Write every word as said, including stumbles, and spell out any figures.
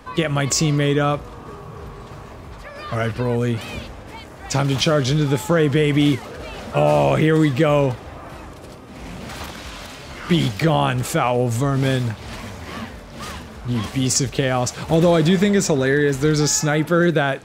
get my teammate up. Alright, Broly. Time to charge into the fray, baby. Oh, here we go. Be gone, foul vermin. You beast of chaos. Although I do think it's hilarious. There's a sniper that